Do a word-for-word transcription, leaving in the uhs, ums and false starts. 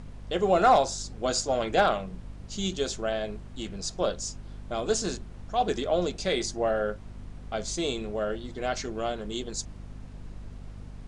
Everyone else was slowing down. He just ran even splits. Now this is probably the only case where I've seen where you can actually run an even split